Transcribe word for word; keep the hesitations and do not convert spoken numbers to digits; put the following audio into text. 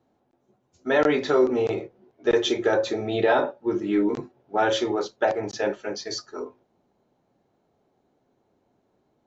Mary told me that she got to meet up with you while she was back in San Francisco.